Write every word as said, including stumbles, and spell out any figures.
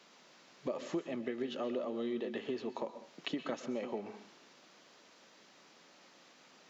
but food and beverage outlets are worried that the haze will keep customers at home.